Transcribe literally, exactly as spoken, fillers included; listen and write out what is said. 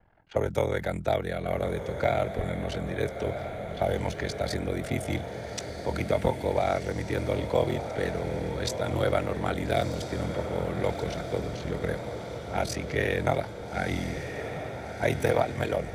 sobre todo de Cantabria, a la hora de tocar, ponernos en directo. Sabemos que está siendo difícil, poquito a poco va remitiendo el COVID, pero esta nueva normalidad nos tiene un poco locos a todos, yo creo. Así que nada, ahí, ahí te va el melón.